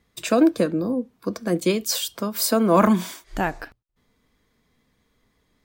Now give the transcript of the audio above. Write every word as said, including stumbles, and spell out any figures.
девчонки, ну, буду надеяться, что все норм. Так.